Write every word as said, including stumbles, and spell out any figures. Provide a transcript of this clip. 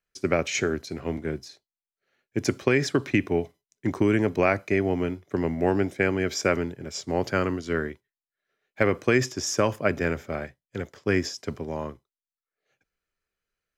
about shirts and home goods. It's a place where people, including a black gay woman from a Mormon family of seven in a small town in Missouri, have a place to self-identify and a place to belong.